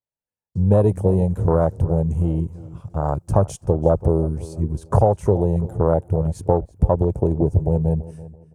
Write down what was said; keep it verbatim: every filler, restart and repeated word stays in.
medically incorrect when he uh, touched the lepers. He was culturally incorrect when he spoke publicly with women.